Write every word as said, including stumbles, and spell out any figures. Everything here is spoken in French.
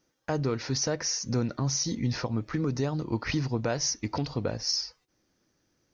Adolphe Sax donne ainsi une forme plus moderne aux cuivres basse et contrebasse.